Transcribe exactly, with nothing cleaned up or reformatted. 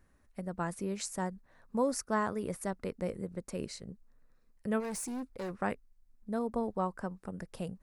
And the vazir's son most gladly accepted the invitation, and received a right noble welcome from the king.